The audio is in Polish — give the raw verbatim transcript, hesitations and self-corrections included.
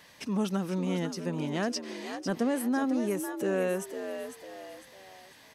Można wymieniać i wymieniać. Natomiast z nami jest...